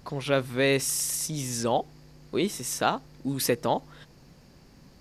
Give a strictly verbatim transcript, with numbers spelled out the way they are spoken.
quand j'avais six ans. Oui, c'est ça. Ou sept ans.